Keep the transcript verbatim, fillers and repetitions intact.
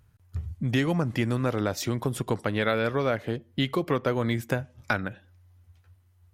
Diego mantiene una relación con su compañera de rodaje y coprotagonista Ana.